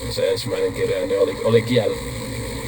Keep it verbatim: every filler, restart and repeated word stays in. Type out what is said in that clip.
Se ensimmäinen kirja, niin oli, oli kiel,